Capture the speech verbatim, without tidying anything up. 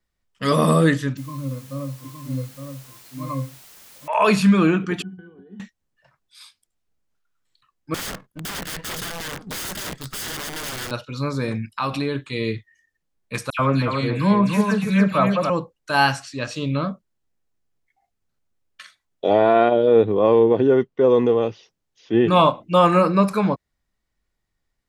Ay, sentí como me reventaba las costillas. Bueno, ay, sí me dolió el pecho feo, ¿eh? Bueno, las personas en Outlier que estaban en el que no, no, no, para cuatro tasks y así, ¿no? Ah, vaya, ¿a dónde vas? Sí. No, no, no, no como